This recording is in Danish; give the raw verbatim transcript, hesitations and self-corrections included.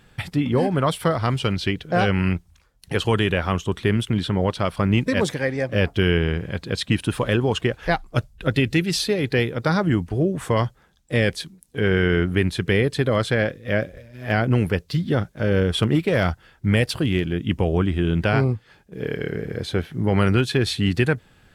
Det, jo, men også før ham sådan set. Ja. Øhm, jeg tror, det er da Havnstrup Clemmensen ligesom overtager fra Nin, det er måske at, rigtigt, ja. at, øh, at, at skiftet for alvor sker. Ja. Og, og det er det, vi ser i dag, og der har vi jo brug for at øh, vende tilbage til, der også er, er, er nogle værdier, øh, som ikke er materielle i borgerligheden. Der, mm. øh, altså, hvor man er nødt til at sige, det der